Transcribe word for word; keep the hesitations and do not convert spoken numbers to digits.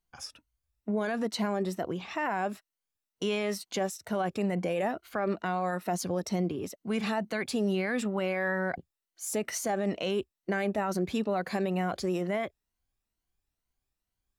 One of the challenges that we have is just collecting the data from our festival attendees. We've had thirteen years where six, seven, eight, nine thousand people are coming out to the event.